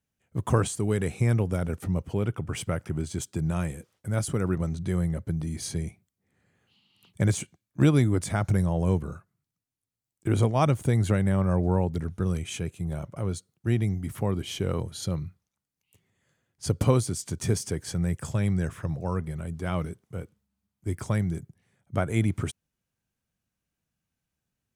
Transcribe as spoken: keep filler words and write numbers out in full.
Of course, the way to handle that from a political perspective is just deny it. And that's what everyone's doing up in D C. And it's really what's happening all over. There's a lot of things right now in our world that are really shaking up. I was reading before the show some supposed statistics, and they claim they're from Oregon. I doubt it, but they claim that about eighty percent